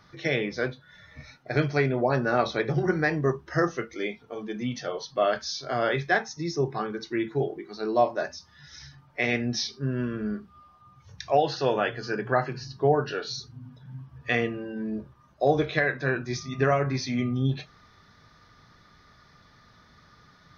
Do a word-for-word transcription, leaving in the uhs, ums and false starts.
the case. I, I haven't played in a while now, so I don't remember perfectly all the details, but uh, if that's Dieselpunk, that's really cool, because I love that. And um, also, like I said, the graphics is gorgeous, and all the characters, there are these unique